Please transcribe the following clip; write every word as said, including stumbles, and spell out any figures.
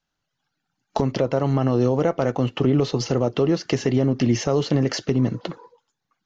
Contrataron mano de obra para construir los observatorios que serían utilizados en el experimento.